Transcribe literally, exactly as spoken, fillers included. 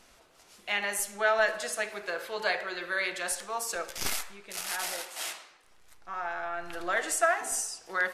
And as well as, just like with the full diaper, they're very adjustable, so you can have it on the largest size, or if